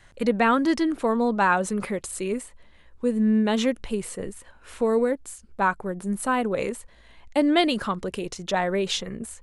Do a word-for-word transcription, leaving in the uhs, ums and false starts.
It abounded in formal bows and courtesies, with measured paces, forwards, backwards, and sideways, and many complicated gyrations.